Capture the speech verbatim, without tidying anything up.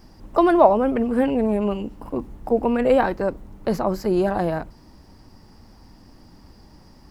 ก็มันบอกว่ามันเป็นเพื่อนกันไงมึงคือกูก็ไม่ได้อยากจะไปเซาซีอะไรอะ